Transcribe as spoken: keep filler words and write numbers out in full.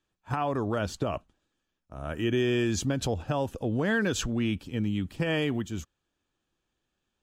how to rest up. Uh, it is Mental Health Awareness Week in the U K, which is